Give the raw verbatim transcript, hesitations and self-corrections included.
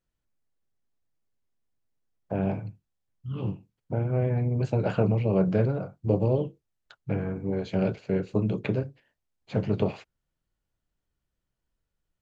آه. آه. آه، يعني مثلا آخر مرة ودانا بابا، آه، شغال في فندق كده، شكله تحفة.